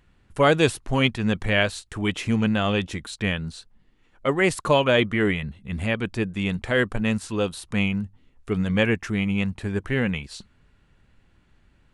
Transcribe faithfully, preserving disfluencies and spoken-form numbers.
farthest point in the past to which human knowledge extends, a race called Iberian inhabited the entire peninsula of Spain from the Mediterranean to the Pyrenees.